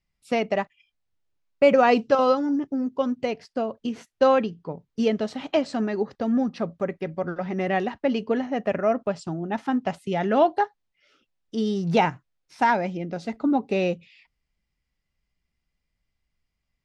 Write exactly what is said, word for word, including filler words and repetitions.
etcétera. Pero hay todo un, un contexto histórico y entonces eso me gustó mucho porque por lo general las películas de terror pues son una fantasía loca y ya, ¿sabes? Y entonces como que